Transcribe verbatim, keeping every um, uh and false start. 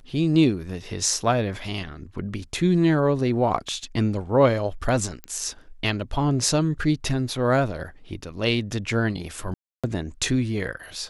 He knew that his sleight of hand would be too narrowly watched in the royal presence, and upon some pretence or other he delayed the journey for more than two years.